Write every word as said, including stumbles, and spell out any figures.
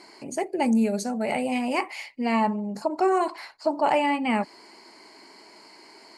Rất là nhiều so với A I á, là không có không có A I nào